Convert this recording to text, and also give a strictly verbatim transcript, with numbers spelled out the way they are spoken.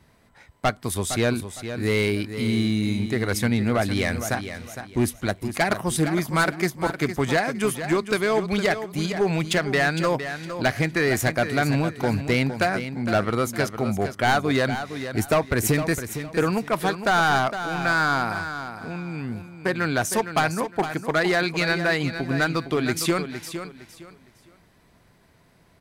Pacto Social, Pacto Social de, de, de Integración y Nueva Alianza, alianza. Pues platicar, José Luis Márquez, porque pues ya yo, yo te veo muy activo, muy chambeando, la gente de Zacatlán muy contenta, la verdad es que has convocado y han estado presentes, pero nunca falta una un pelo en la sopa, ¿no? Porque por ahí alguien anda impugnando tu elección.